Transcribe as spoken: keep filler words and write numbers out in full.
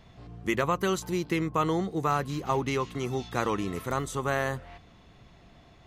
Vydavatelství Tympanum uvádí audioknihu Karolíny Francové